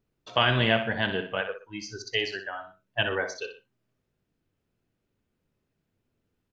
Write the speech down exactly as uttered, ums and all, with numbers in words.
Finally apprehended by the police's taser gun and arrested.